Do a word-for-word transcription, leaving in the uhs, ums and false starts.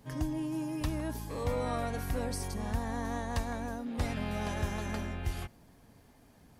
clear for the first time in a while.